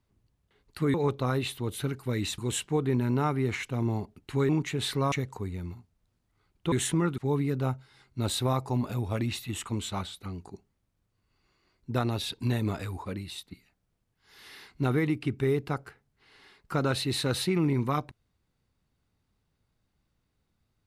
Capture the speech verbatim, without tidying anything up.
Tvoje otajstvo, crkva i Gospodine, navještamo, Tvoje muče slavu čekujemo. Tvoju smrt povjeda na svakom euharistijskom sastanku. Danas nema euharistije. Na Veliki petak, kada si sa silnim vapom